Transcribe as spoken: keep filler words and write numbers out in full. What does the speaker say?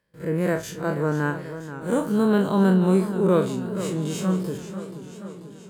Premiera przypadła na rok nomen omen moich urodzin, osiemdziesiąty